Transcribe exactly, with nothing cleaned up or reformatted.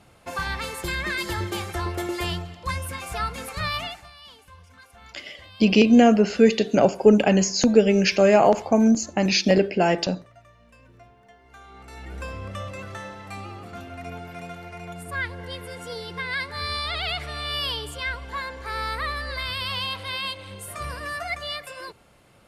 Die Gegner befürchteten aufgrund eines zu geringen Steueraufkommens eine schnelle Pleite.